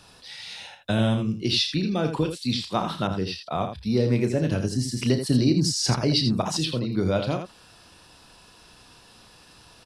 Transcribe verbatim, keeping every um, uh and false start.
Ähm, ich spiele mal kurz die Sprachnachricht ab, die er mir gesendet hat. Das ist das letzte Lebenszeichen, was ich von ihm gehört habe.